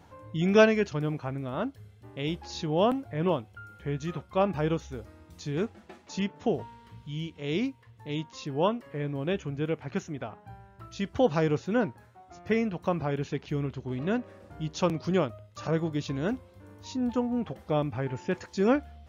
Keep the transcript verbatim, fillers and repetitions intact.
인간에게 전염 가능한 에이치 원 엔 원 돼지 독감 바이러스, 즉 지 포 이 에이 에이치 원 엔 원의 존재를 밝혔습니다. 지 포 바이러스는 스페인 독감 바이러스의 기원을 두고 있는 이천구 년 잘 알고 계시는 신종 독감 바이러스의 특징을